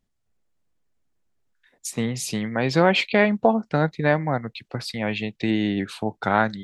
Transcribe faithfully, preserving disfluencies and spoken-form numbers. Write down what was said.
Sim, sim, mas eu acho que é importante, né, mano? Tipo assim, a gente focar